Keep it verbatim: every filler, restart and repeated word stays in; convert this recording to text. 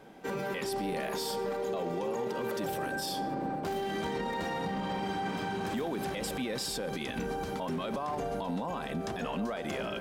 S B S, a world of difference. You're with S B S Serbian, on mobile, online and on radio.